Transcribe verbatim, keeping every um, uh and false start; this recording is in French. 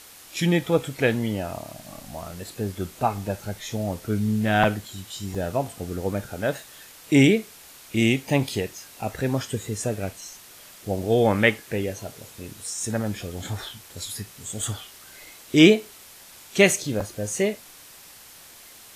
Tu nettoies toute la nuit un, un espèce de parc d'attractions un peu minable qu'ils utilisaient avant, parce qu'on veut le remettre à neuf, et, et t'inquiète, après moi je te fais ça gratis. Ou en gros, un mec paye à sa place, mais c'est la même chose, on s'en fout, de toute façon, c'est, on s'en fout. Et, qu'est-ce qui va se passer?